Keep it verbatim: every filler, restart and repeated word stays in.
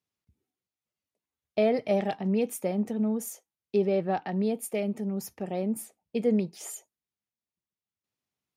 El era amiez denter nus e veva amiez denter nus parents ed amitgs.